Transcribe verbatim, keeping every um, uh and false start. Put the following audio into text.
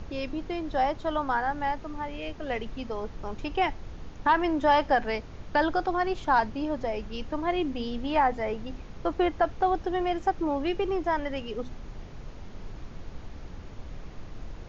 ये भी तो एंजॉय, चलो माना मैं तुम्हारी एक लड़की दोस्त हूँ, ठीक है, हम एंजॉय कर रहे, कल को तुम्हारी शादी हो जाएगी, तुम्हारी बीवी आ जाएगी, तो फिर तब तो वो तुम्हें मेरे साथ मूवी भी नहीं जाने देगी। उस